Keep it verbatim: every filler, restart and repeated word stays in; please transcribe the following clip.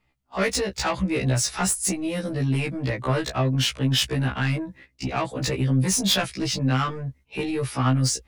Heute tauchen wir in das faszinierende Leben der Goldaugenspringspinne ein, die auch unter ihrem wissenschaftlichen Namen Heliophanus